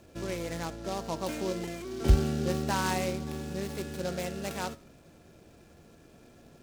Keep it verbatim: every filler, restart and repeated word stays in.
บุรีนะครับก็ขอขอบคุณ The Style Music Tournament นะครับ